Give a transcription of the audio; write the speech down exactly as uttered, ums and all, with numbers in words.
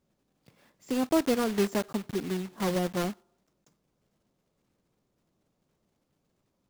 Singapore did not lose out completely, however.